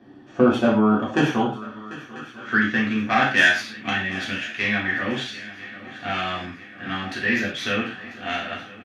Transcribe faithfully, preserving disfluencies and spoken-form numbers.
first ever official Free Thinking Podcast. My name is Mitchell King. I'm your host. Um, and on today's episode, uh,